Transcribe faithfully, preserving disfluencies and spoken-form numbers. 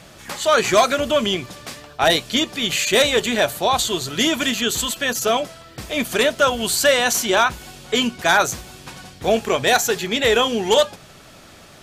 só joga no domingo. A equipe, cheia de reforços livres de suspensão, enfrenta o C S A em casa. Com promessa de Mineirão lotado.